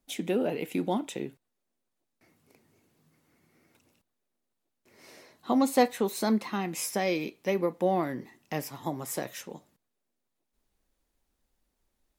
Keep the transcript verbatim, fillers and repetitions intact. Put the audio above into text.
you do it if you want to. Homosexuals sometimes say they were born as a homosexual.